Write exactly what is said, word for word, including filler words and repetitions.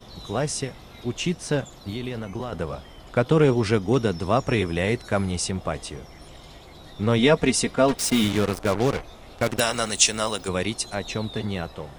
В классе учится Елена Гладова, которая уже года два проявляет ко мне симпатию. Но я пресекал все ее разговоры, когда она начинала говорить о чем-то не о том.